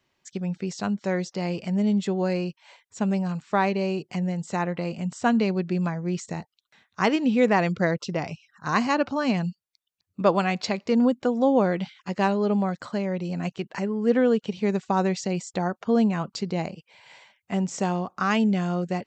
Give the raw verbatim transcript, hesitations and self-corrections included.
Thanksgiving feast on Thursday, and then enjoy something on Friday, and then Saturday and Sunday would be my reset. I didn't hear that in prayer today. I had a plan, but when I checked in with the Lord, I got a little more clarity, and I could, I literally could hear the Father say, start pulling out today. And so I know that